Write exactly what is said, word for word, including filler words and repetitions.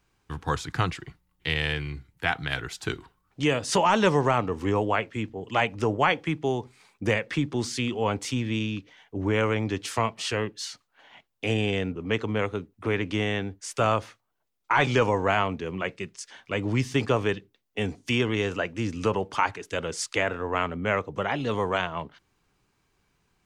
different parts of the country. And that matters too. Yeah, so I live around the real white people. Like the white people that people see on T V wearing the Trump shirts and the Make America Great Again stuff. I live around them. Like it's like we think of it in theory as like these little pockets that are scattered around America, but I live around